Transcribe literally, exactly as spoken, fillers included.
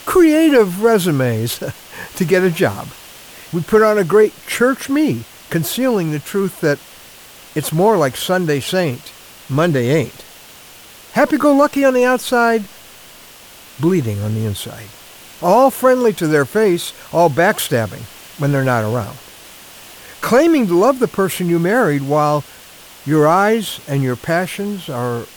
creative resumes to get a job. We put on a great church me, concealing the truth that it's more like Sunday Saint, Monday ain't. Happy-go-lucky on the outside, bleeding on the inside. All friendly to their face, all backstabbing when they're not around. Claiming to love the person you married while your eyes and your passions are